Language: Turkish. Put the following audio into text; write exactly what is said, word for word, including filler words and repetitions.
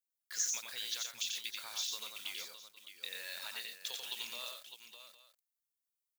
kısma kayacakmış gibi karşılanabiliyor. Ee, hani toplumda